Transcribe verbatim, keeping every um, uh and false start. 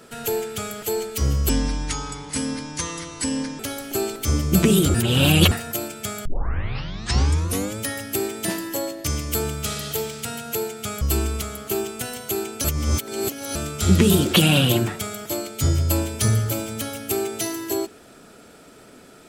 Dime. B-Game.